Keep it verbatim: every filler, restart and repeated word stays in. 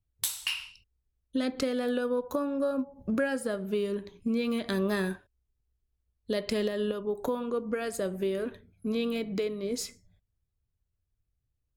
Latela lobo Congo Brazzaville nyinge ang'a? Latela lobo Congo Brazzaville nyinge Denis